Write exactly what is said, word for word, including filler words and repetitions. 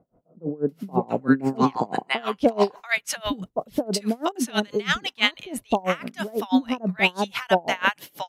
the word fall. The word fall, the noun. Okay. All right, so, so, the, to, noun so the noun again is the fall, act of right? falling, right? He had a bad fall.